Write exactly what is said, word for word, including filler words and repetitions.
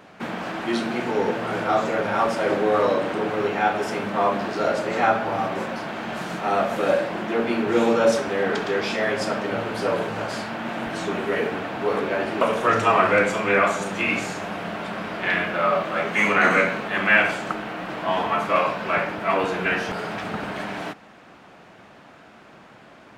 Usually people out there in the outside world don't really have the same problems as us. They have problems, uh, but they're being real with us and they're they're sharing something of themselves with us. It's really great what we got to do. That was the first time I read somebody else's piece, and uh, like me when I read M F, um, I felt like I was in their shoes.